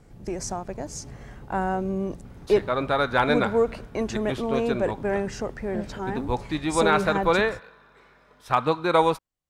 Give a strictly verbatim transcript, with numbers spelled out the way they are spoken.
The esophagus. Um, it would work intermittently, but during a short period of time. So we had to